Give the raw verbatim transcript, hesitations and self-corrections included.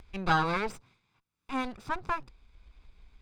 dollars. And fun fact,